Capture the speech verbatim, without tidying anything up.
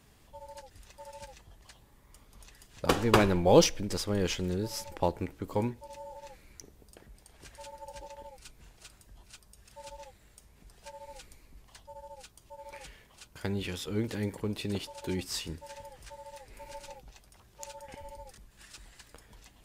Da wie meine Maus spinnt, das war ja schon im letzten Part mitbekommen. Kann ich aus irgendeinem Grund hier nicht durchziehen.